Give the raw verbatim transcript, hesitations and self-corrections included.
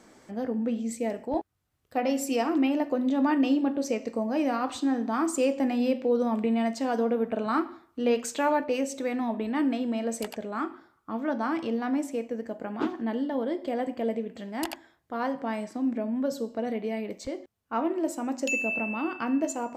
ரொம்ப ஈஸியாக இருக்கும். கடைசியாக மேலே கொஞ்சமாக நெய் மட்டும் சேர்த்துக்கோங்க. இது ஆப்ஷனல் தான். சேர்த்த நெய்யே போதும் அப்படின்னு நினச்சா அதோடு விட்டுறலாம். இல்லை எக்ஸ்ட்ராவாக டேஸ்ட் வேணும் அப்படின்னா நெய் மேலே சேர்த்துடலாம். அவ்வளோதான். எல்லாமே சேர்த்ததுக்கப்புறமா நல்ல ஒரு கிளறி கிளறி விட்டுருங்க. பால் பாயசம் ரொம்ப சூப்பராக ரெடி ஆகிடுச்சு. அவனில் சமைச்சதுக்கப்புறமா அந்த சாப்பாடு